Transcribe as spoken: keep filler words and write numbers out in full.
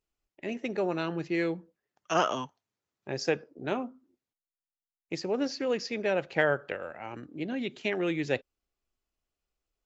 anything going on with you? Uh-oh. I said, no. He said, well, this really seemed out of character. Um, you know, you can't really use that